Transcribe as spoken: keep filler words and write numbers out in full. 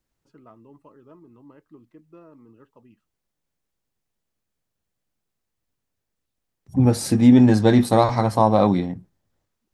اللي عندهم فقر دم ان هم ياكلوا الكبده من غير طبيخ. بس دي بالنسبة لي بصراحة حاجة صعبة قوي يعني.